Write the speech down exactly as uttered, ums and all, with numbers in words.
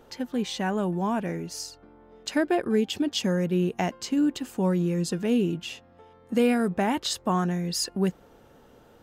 relatively shallow waters. Turbot reach maturity at two to four years of age. They are batch spawners with